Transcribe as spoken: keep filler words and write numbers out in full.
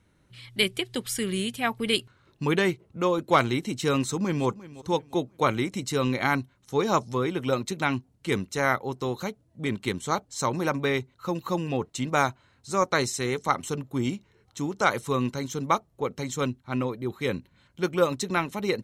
để tiếp tục xử lý theo quy định. Mới đây, đội quản lý thị trường số mười một thuộc Cục Quản lý Thị trường Nghệ An phối hợp với lực lượng chức năng kiểm tra ô tô khách biển kiểm soát sáu lăm B không không một chín ba do tài xế Phạm Xuân Quý, trú tại phường Thanh Xuân Bắc, quận Thanh Xuân, Hà Nội điều khiển. Lực lượng chức năng phát hiện